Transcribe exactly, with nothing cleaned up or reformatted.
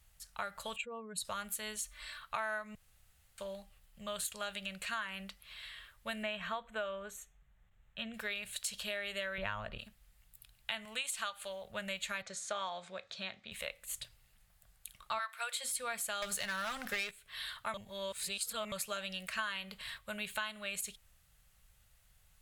our cultural responses are most loving and kind when they help those in grief to carry their reality, and least helpful when they try to solve what can't be fixed. Our approaches to ourselves in our own grief are most loving and kind when we find ways to